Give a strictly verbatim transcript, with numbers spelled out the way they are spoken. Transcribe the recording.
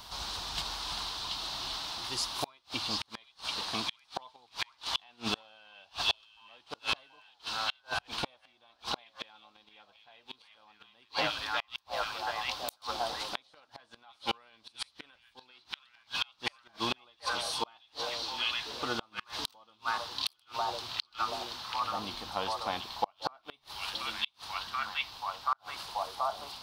At this point you can connect the throttle and the motor cable. Be careful you don't clamp down on any other cables, go underneath it. Make sure it has enough room to spin it fully. Just give a little extra slack. Put it on the bottom. And you can hose clamp it quite tightly.